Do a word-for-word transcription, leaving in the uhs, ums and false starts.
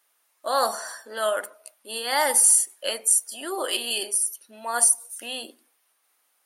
Oh, Lord, yes, it's you, it must be.